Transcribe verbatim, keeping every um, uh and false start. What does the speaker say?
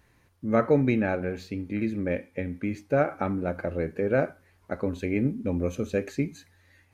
Va combinar el ciclisme en pista amb la carretera, aconseguint nombrosos èxits.